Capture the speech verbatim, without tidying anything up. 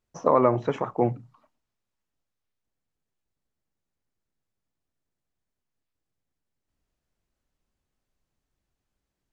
ولا مستشفى حكومي؟